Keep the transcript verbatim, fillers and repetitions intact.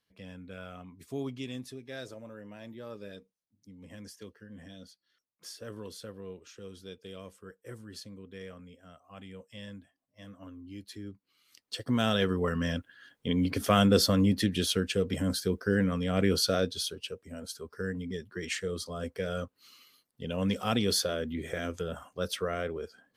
And um, before we get into it, guys, I want to remind y'all that Behind the Steel Curtain has several, several shows that they offer every single day on the uh, audio end and on YouTube. Check them out everywhere, man. And you can find us on YouTube. Just search up Behind the Steel Curtain. On the audio side, just search up Behind the Steel Curtain. You get great shows like, uh, you know, on the audio side, you have the Let's Ride with